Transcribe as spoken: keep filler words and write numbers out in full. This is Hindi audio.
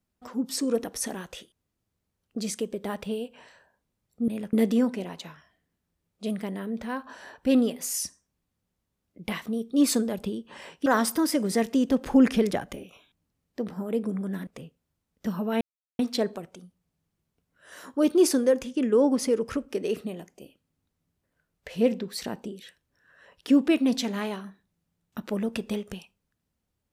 खूबसूरत अप्सरा थी जिसके पिता थे नदियों के राजा, जिनका नाम था पेनियस। डैफ्नी इतनी सुंदर थी कि रास्तों से गुजरती तो फूल खिल जाते, तो भंवरे गुनगुनाते, तो हवाएं चल पड़ती। वो इतनी सुंदर थी कि लोग उसे रुक रुक के देखने लगते। फिर दूसरा तीर क्यूपिड ने चलाया अपोलो के दिल पे।